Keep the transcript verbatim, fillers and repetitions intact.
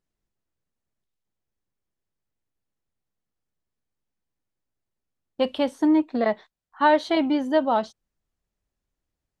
Ya kesinlikle her şey bizde baş.